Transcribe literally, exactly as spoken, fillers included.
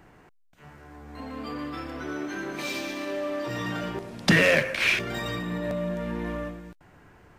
Dick!